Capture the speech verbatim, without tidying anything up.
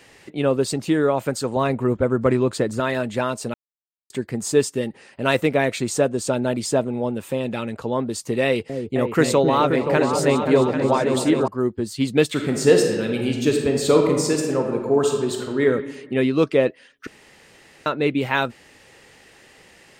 you know, this interior offensive line group, everybody looks at Zion Johnson, Mister Consistent. And I think I actually said this on ninety-seven point one The Fan down in Columbus today. Hey, you know, hey, Chris hey, Olave, hey, kind of the same deal with the wide receiver group, is he's Mister Consistent. I mean, he's just been so consistent over the course of his career. You know, you look at not maybe have